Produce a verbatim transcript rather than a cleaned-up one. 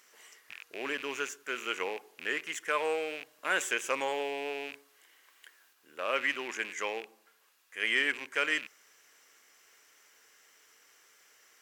On est deux espèces de gens, mais qui se carrent incessamment. La vie d'aux jeunes gens, criez-vous calez.